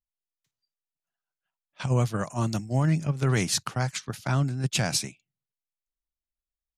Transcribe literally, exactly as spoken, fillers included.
However, on the morning of the race, cracks were found in the chassis.